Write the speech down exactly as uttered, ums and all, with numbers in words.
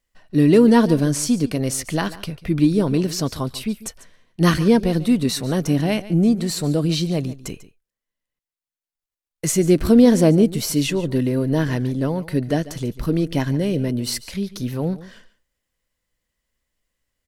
Le Léonard de Vinci de Kenneth Clark, publié en mille neuf cent trente-huit, n'a rien perdu de son intérêt ni de son originalité. C'est des premières années du séjour de Léonard à Milan que datent les premiers carnets et manuscrits qui vont,